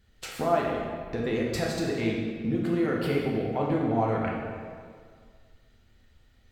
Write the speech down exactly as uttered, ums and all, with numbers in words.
Friday that they had tested a nuclear-capable underwater